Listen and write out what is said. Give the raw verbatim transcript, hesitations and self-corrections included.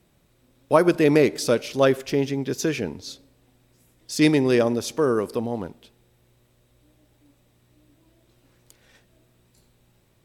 Why would they make such life-changing decisions, seemingly on the spur of the moment?